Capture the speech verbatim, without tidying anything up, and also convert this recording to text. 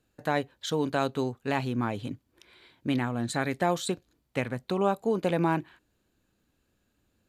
tai suuntautuu lähimaihin. Minä olen Sari Taussi. Tervetuloa kuuntelemaan